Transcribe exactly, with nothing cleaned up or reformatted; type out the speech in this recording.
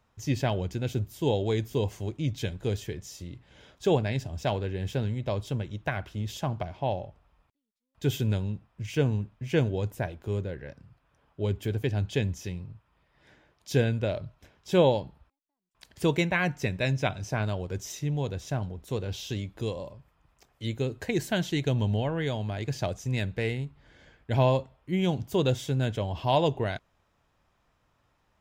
际上我真的是作威作福一整个学期，就我难以想象我的人生能遇到这么一大批上百号就是能任任我宰割的人，我觉得非常震惊，真的。就就跟大家简单讲一下呢，我的期末的项目做的是一个一个可以算是一个 memorial 嘛，一个小纪念碑，然后运用做的是那种 hologram，